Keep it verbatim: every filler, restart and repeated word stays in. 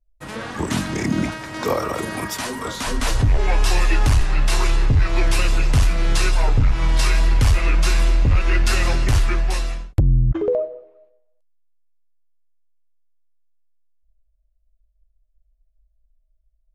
Boy, you made me God I once was.